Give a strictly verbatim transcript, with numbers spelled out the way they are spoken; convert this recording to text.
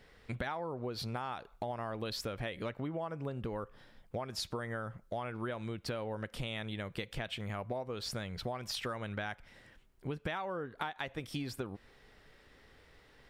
Bauer was not on our list of, hey, like we wanted Lindor, wanted Springer, wanted Real Muto or McCann, you know, get catching help, all those things. Wanted Stroman back. With Bauer, I, I think he's the